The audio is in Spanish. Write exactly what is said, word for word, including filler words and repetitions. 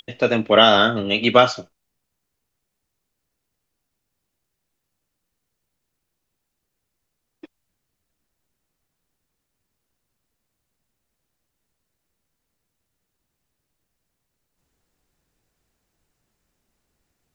esta temporada, ¿eh? Un equipazo.